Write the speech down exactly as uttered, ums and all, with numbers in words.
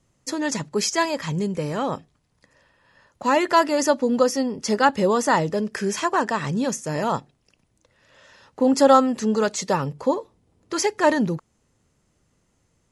손을 잡고 시장에 갔는데요. 과일 가게에서 본 것은 제가 배워서 알던 그 사과가 아니었어요. 공처럼 둥그렇지도 않고 또 색깔은 녹